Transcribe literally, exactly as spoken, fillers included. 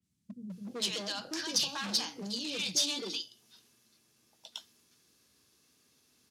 觉得科技发展一日千里。